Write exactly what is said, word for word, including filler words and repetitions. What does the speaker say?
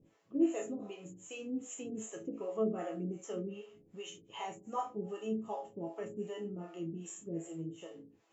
Greece has not been seen since the takeover by the military, which has not overtly called for President Mugabe's resignation.